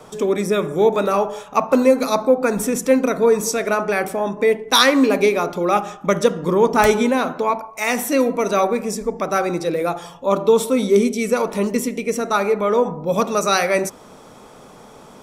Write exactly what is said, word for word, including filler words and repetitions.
Stories है वो बनाओ, अपने आपको कंसिस्टेंट रखो इंस्टाग्राम प्लेटफॉर्म पे। टाइम लगेगा थोड़ा, बट जब ग्रोथ आएगी ना तो आप ऐसे ऊपर जाओगे किसी को पता भी नहीं चलेगा। और दोस्तों यही चीज है, ऑथेंटिसिटी के साथ आगे बढ़ो, बहुत मजा आएगा।